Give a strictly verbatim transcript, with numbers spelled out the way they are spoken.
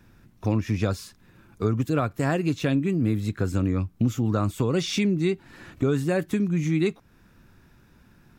konuşacağız. Örgüt Irak'ta her geçen gün mevzi kazanıyor. Musul'dan sonra şimdi gözler tüm gücüyle